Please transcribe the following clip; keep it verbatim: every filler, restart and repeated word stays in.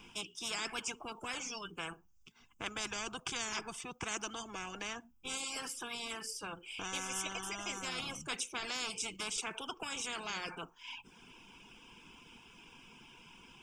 E que água de coco ajuda. É melhor do que a água filtrada normal, né? Isso, isso. Ah. E se você fizer isso que eu te falei, de deixar tudo congelado